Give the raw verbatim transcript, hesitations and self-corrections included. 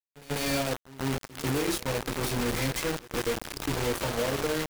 And they uh, moved to Lee's, went up to go to New Hampshire, where they people were from Waterbury.